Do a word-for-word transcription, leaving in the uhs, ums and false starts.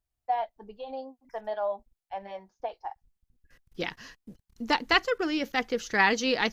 that the beginning, the middle, and then state test. Yeah, that that's a really effective strategy. I